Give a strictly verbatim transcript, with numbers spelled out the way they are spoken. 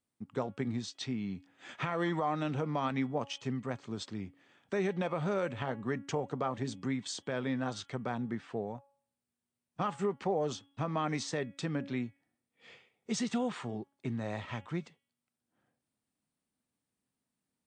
gulping his tea. Harry, Ron, and Hermione watched him breathlessly. They had never heard Hagrid talk about his brief spell in Azkaban before. After a pause, Hermione said timidly, "Is it awful in there, Hagrid?"